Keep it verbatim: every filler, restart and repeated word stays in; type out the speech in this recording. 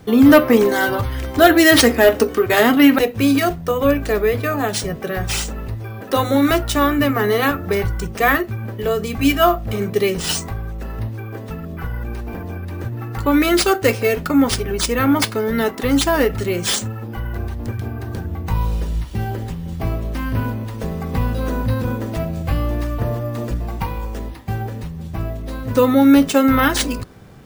Lindo peinado. No olvides dejar tu pulgar arriba. Cepillo todo el cabello hacia atrás. Tomo un mechón de manera vertical, lo divido en tres. Comienzo a tejer como si lo hiciéramos con una trenza de tres. Tomo un mechón más y